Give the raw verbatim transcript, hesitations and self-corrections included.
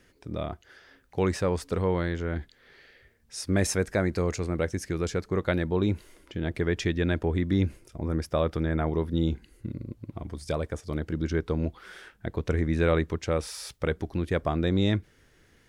teda kolísavosť trhov, že sme svedkami toho, čo sme prakticky od začiatku roka neboli, čiže nejaké väčšie denné pohyby. Samozrejme stále to nie je na úrovni, alebo zďaleka sa to nepribližuje tomu, ako trhy vyzerali počas prepuknutia pandémie.